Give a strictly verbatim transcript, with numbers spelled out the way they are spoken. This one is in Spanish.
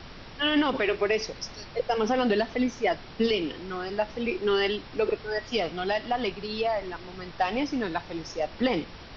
No, no, no, pero por eso, estamos hablando de la felicidad plena, no de la feli- no de lo que tú decías, no la, la alegría, la momentánea, sino la felicidad plena.